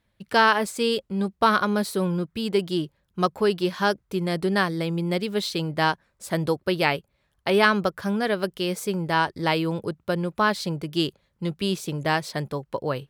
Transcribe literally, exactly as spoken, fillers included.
ꯏꯀꯥ ꯑꯁꯤ ꯅꯨꯄꯥ ꯑꯃꯁꯨꯡ ꯅꯨꯄꯤꯗꯒꯤ ꯃꯈꯣꯏꯒꯤ ꯍꯛ ꯇꯤꯟꯅꯗꯨꯅ ꯂꯩꯃꯤꯟꯅꯔꯤꯕꯁꯤꯡꯗ ꯁꯟꯗꯣꯛꯄ ꯌꯥꯏ, ꯑꯌꯥꯝꯕ ꯈꯪꯅꯔꯕ ꯀꯦꯁꯁꯤꯡꯗ ꯂꯥꯏꯑꯣꯡ ꯎꯠꯄ ꯅꯨꯄꯥꯁꯤꯡꯗꯒꯤ ꯅꯨꯄꯤꯁꯤꯡꯗ ꯁꯟꯗꯣꯛꯄ ꯑꯣꯏ꯫